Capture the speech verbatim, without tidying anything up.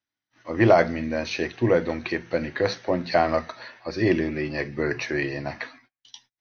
A világmindenség tulajdonképpeni központjának, az élőlények bölcsőjének.